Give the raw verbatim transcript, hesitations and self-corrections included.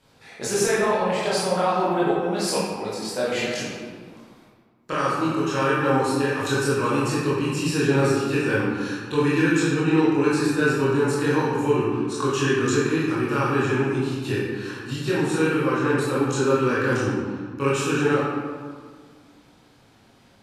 Jestli se jednalo o nešťastnou náhodu nebo úmysl, policisté vyšetřují. Prázdný kočárek na mostě a v řece Blaníci topící se žena s dítětem. To viděli před hodinou policisté z vodňanského obvodu. Skočili do řeky a vytáhli ženu i dítě. Dítě museli ve vážném stavu předat lékařům. Proč to žena...